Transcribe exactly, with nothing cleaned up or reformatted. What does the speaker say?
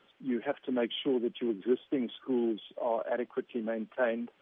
You have to make sure that your existing schools are adequately maintained.